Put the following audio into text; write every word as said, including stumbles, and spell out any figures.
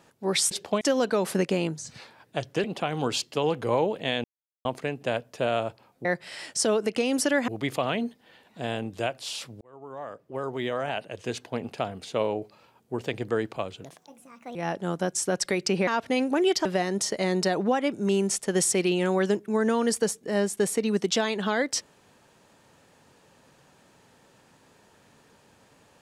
We're still a go for the games. At this time, we're still a go and confident that uh, so the games that are will be fine, and that's where we are where we are at at this point in time. So we're thinking very positive. Exactly. Yeah, no, that's that's great to hear. Happening when you talk event and uh, what it means to the city. You know, we're the, we're known as the as the city with the giant heart.